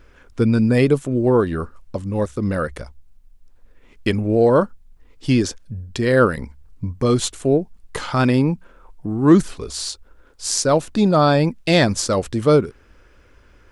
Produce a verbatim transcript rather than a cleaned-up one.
than the native warrior of North America. In war, he is daring, boastful, cunning, ruthless, self-denying, and self-devoted.